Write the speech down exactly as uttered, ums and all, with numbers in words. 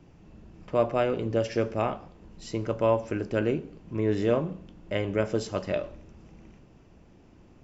Toa Payoh Industrial Park Singapore Philatelic Museum and Raffles Hotel